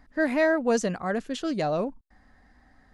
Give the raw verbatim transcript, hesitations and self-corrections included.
Her hair was an artificial yellow.